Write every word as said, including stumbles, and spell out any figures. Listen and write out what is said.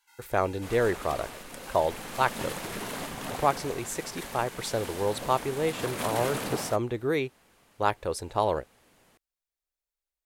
are found in dairy product, called lactose. Approximately sixty-five percent of the world's population are, to some degree, lactose intolerant.